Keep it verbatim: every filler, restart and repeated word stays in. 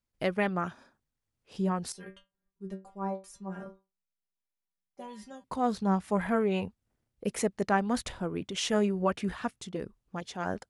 "Erema," he answered, with a quiet smile. "There is no cause now for hurrying, except that I must hurry to show you what you have to do, my child.